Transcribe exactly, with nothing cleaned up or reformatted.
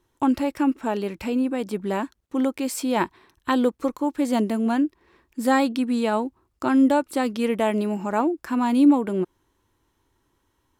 अन्थाइ खाम्फा लिरथाइनि बायदिब्ला, पुलकेशीया आलुपफोरखौ फेजेनदोंमोन, जाय गिबियाव कदंब जागिरदारनि महराव खामानि मावदोंमोन।